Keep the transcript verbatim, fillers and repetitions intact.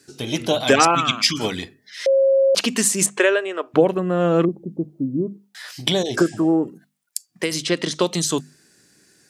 Сателита, а да. Не сме ги чували. Всичките са изстреляни на борда на руските Союз. Гледай. Като тези четиристотин са от